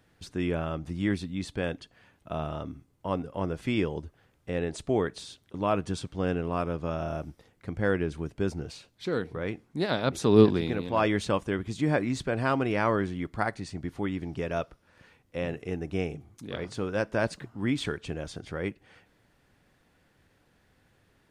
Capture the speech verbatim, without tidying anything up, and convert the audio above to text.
The um, the years that you spent um, on on the field and in sports, a lot of discipline and a lot of uh, comparatives with business. Sure. Right? Yeah, absolutely. You can apply you know. yourself there because you have you spend how many hours are you practicing before you even get up and in the game, yeah. right? So that that's research in essence, right?